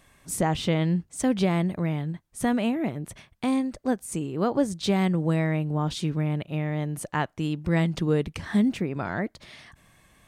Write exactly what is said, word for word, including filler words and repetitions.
session. So Jen ran some errands. And let's see, what was Jen wearing while she ran errands at the Brentwood Country Mart?